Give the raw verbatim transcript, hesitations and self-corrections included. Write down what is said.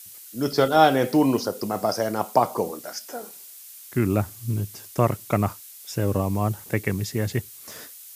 Nyt se on ääneen tunnustettu, mä pääsen enää pakoon tästä. Kyllä, nyt tarkkana seuraamaan tekemisiäsi.